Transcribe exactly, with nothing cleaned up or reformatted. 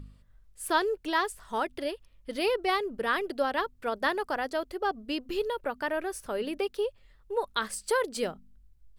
Sunglasses ହଟ୍‌ରେ ରେ-ବ୍ୟାନ୍ brand ଦ୍ୱାରା ପ୍ରଦାନ କରାଯାଉଥିବା ବିଭିନ୍ନ ପ୍ରକାରର ଶୈଳୀ ଦେଖି ମୁଁ ଆଶ୍ଚର୍ଯ୍ୟ।